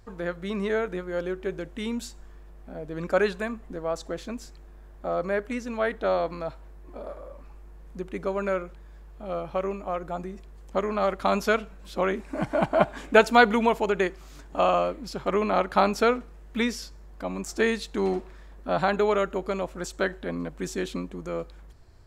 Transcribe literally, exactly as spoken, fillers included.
They have been here, they have evaluated the teams, uh, they've encouraged them, they've asked questions. Uh, may I please invite um, uh, Deputy Governor uh, Harun R. Gandhi, Harun R. Khan sir, sorry, that's my bloomer for the day. Uh, Mister Harun R. Khan sir, please come on stage to uh, hand over a token of respect and appreciation to the